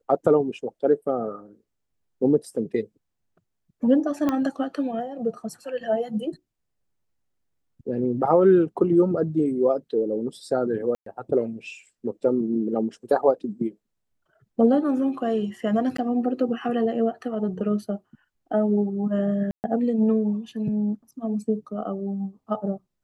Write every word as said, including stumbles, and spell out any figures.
حتى لو مش محترفة، المهم تستمتعي. طب انت اصلا عندك وقت معين بتخصصه للهوايات دي؟ يعني بحاول كل يوم أدي وقت ولو نص ساعة للهواية، حتى لو مش مهتم، لو مش متاح وقت كبير. والله ده نظام كويس. يعني انا كمان برضو بحاول الاقي وقت بعد الدراسة او آه، قبل النوم عشان اسمع موسيقى او اقرا.